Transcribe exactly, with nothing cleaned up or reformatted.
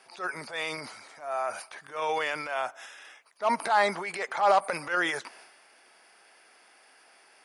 certain thing uh, to go in. Uh, sometimes we get caught up in various